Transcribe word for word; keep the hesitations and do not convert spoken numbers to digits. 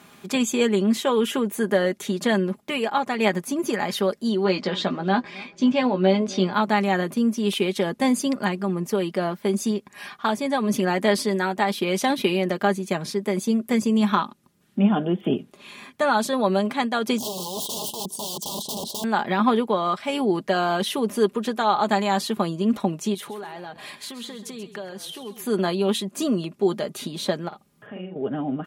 这些零售数字的提振对于澳大利亚的经济来说意味着什么呢？今天我们请澳大利亚的经济学者邓鑫来跟我们做一个分析。好，现在我们请来的是南澳大学商学院的高级讲师邓鑫。邓鑫你好。你好 Lucy。 邓老师，我们看到最近零售数字上升了，然后如果黑五的数字不知道澳大利亚是否已经统计出来了，是不是这个数字呢又是进一步的提升了？黑五呢，我们